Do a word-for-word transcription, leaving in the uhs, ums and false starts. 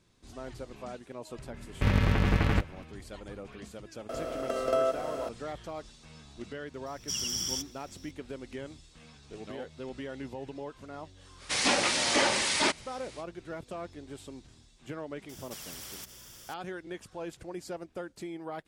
nine seven five. You can also text the show. seven one three, seven eight zero, three seven seven six. Your minutes in the first hour. A lot of draft talk. We buried the Rockets and will not speak of them again. They will, nope. be, our, they will be our new Voldemort for now. Uh, that's about it. A lot of good draft talk and just some general making fun of things. Out here at Nick's Place, twenty-seven thirteen Rockets.